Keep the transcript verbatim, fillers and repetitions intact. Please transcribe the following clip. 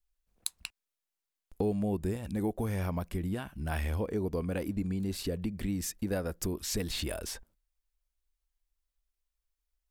Ũmũthĩ nĩ gũkũheha makĩria na heho ĩgũthomera ithimi-inĩ cia degrees ithathatũ Celsius.